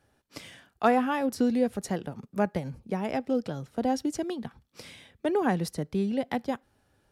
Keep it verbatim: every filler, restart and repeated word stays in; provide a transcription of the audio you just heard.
Og jeg har jo tidligere fortalt om, hvordan jeg er blevet glad for deres vitaminer. Men nu har jeg lyst til at dele, at jeg